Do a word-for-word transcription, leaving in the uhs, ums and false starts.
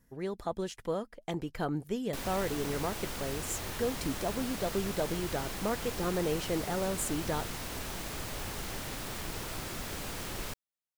real published book and become the authority in your marketplace, go to w w w dot market domination l l c dot com.